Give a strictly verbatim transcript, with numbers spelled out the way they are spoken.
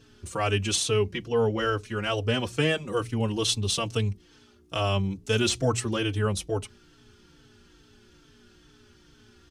Friday, just so people are aware if you're an Alabama fan or if you want to listen to something um, that is sports related here on Sports.